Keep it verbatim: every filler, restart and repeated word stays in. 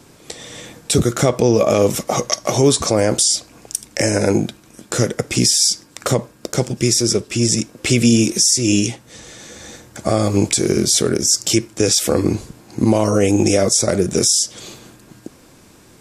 Took a couple of hose clamps and cut a piece, couple pieces of P V C um, to sort of keep this from marring the outside of this